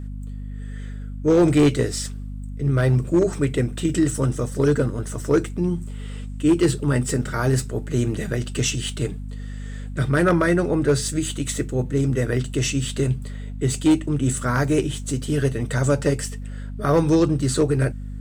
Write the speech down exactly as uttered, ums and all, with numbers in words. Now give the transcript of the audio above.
Worum geht es? In meinem Buch mit dem Titel Von Verfolgern und Verfolgten geht es um ein zentrales Problem der Weltgeschichte. Nach meiner Meinung um das wichtigste Problem der Weltgeschichte. Es geht um die Frage, ich zitiere den Covertext, warum wurden die sogenannten